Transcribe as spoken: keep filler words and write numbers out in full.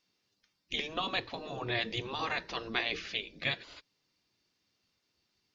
Il nome comune di Moreton Bay Fig